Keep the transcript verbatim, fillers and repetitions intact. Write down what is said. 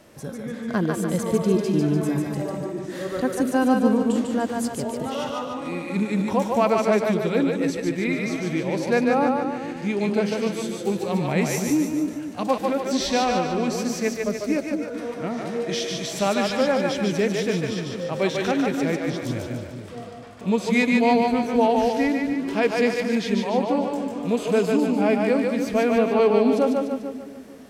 Alles S P D-Team, sagte. Taxifahrer Bonucci bleibt skeptisch. In, Im Kopf war das halt so drin, S P D ist für die Ausländer, die unterstützt uns am meisten. Aber vierzig Jahre, wo ist es jetzt passiert? Ja? Ich, ich zahle Steuern, ich bin selbstständig, aber ich kann jetzt halt nicht mehr. Muss jeden Morgen fünf Uhr aufstehen, halb sechs bin ich im Auto, muss versuchen, halt irgendwie zweihundert Euro Umsatz